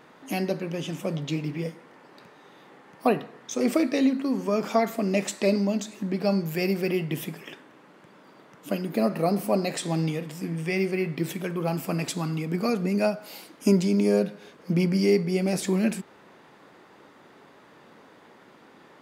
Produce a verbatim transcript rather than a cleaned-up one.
and the preparation for the J D P I. Alright, so if I tell you to work hard for next ten months, it will become very very difficult. Fine, you cannot run for next one year. It will be very very difficult to run for next one year, because being a engineer, B B A, B M S student,